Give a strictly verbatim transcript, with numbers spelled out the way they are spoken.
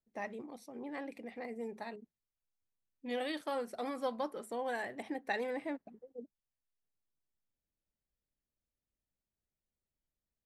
التعليم اصلا مين قالك ان احنا عايزين نتعلم؟ من غير خالص، انا مظبطه اصلا هو ان احنا التعليم اللي احنا بنتعلمه ده.